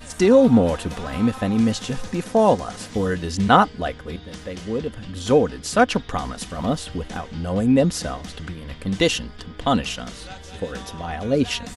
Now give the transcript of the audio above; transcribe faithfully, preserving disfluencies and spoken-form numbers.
Still more to blame if any mischief befall us, for it is not likely that they would have extorted such a promise from us without knowing themselves to be in a condition to punish us for its violation.